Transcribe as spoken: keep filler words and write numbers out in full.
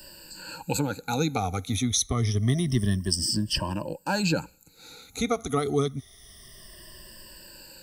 Also, like Alibaba gives you exposure to many dividend businesses in China or Asia. Keep up the great work.